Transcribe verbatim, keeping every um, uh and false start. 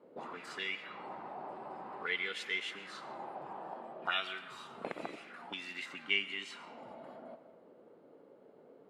What we see, radio stations, hazards, easy to see gauges.